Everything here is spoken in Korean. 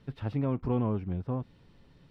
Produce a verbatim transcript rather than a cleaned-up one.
자신감을 불어넣어주면서